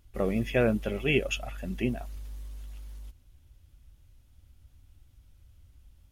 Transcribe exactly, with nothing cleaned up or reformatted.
Provincia de Entre Ríos, Argentina.